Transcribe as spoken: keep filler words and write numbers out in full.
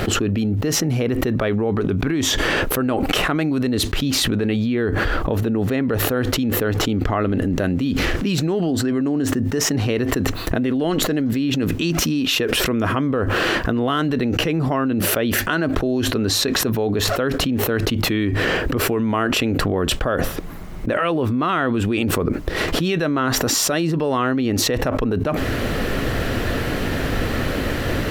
who had been disinherited by Robert the Bruce for not coming within his peace within a year of the November thirteen thirteen Parliament in Dundee. These nobles, they were known as the Disinherited, and they launched an invasion of eighty-eight ships from the Humber and landed in Kinghorn and Fife unopposed on the sixth of August thirteen thirty-two before marching towards Perth. The Earl of Mar was waiting for them. He had amassed a sizable army and set up on the Dublin